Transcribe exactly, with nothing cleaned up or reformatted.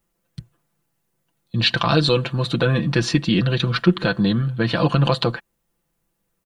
In Stralsund musst du dann den Intercity in Richtung Stuttgart nehmen, welcher auch in Rostock